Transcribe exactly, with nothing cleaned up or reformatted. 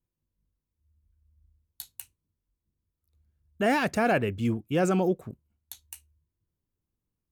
Ɗaya a tara da biyu ya zama uku.